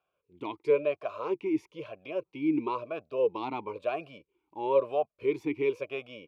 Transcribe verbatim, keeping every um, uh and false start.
Doctor نے کہا کہ اس کی ہڈیاں تین ماہ میں دوبارہ بڑھ جائیں گی اور وہ پھر سے کھیل سکے گی۔